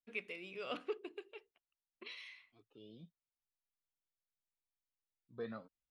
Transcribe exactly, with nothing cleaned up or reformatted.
que te digo. Ok. Bueno,